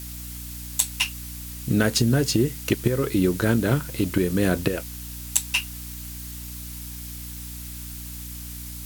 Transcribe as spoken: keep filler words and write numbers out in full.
Nachi Nachi Kipero e Uganda e dwe me adek.